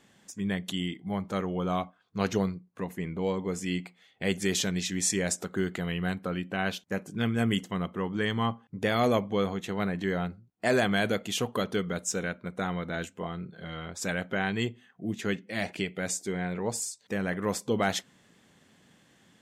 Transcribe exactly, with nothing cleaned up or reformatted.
Ezt mindenki mondta róla, nagyon profin dolgozik, egyzésen is viszi ezt a kőkemény mentalitást, tehát nem, nem itt van a probléma, de alapból, hogyha van egy olyan elemed, aki sokkal többet szeretne támadásban ö, szerepelni, úgyhogy elképesztően rossz, tényleg rossz dobás.